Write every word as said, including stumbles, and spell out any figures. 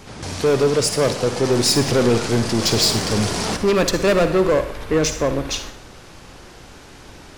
To je dobra stvar, tako da bi svi trebali krenuti učešće u tome. Njima će treba dugo još pomoć.